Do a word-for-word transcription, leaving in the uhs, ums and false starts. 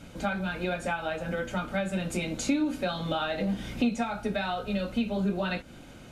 Talking about U S allies under a Trump presidency and to film Mud, he talked about, you know, people who'd want to